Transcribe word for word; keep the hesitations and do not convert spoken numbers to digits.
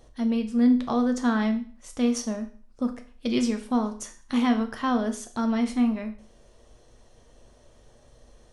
I made lint all the time. Stay, sir. Look, it is your fault. I have a callus on my finger.